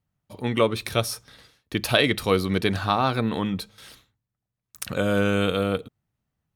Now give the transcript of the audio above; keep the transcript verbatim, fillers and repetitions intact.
unglaublich krass detailgetreu, so mit den Haaren und äh, äh,